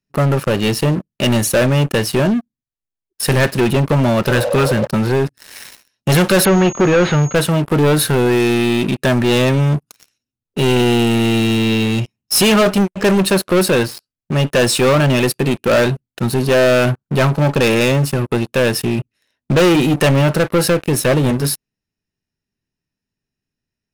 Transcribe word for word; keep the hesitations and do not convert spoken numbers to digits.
cuando fallecen en estado de meditación se les atribuyen como otras cosas. Entonces es un caso muy curioso, un caso muy curioso eh, y también eh, sí, no tiene que ver muchas cosas, meditación a nivel espiritual, entonces ya, ya son como creencias o cositas así. Ve, y también otra cosa que estaba leyendo es